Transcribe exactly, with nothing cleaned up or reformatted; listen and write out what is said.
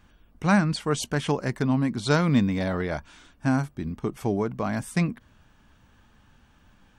Plans for a special economic zone in the area have been put forward by a think